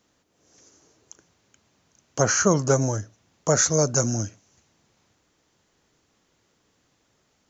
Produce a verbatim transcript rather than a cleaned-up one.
пошел домой пошла домой